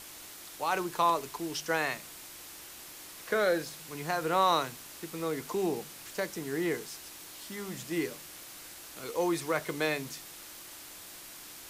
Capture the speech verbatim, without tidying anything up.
Why do we call it the cool strang? Because when you have it on, people know you're cool. Protecting your ears, huge deal. I always recommend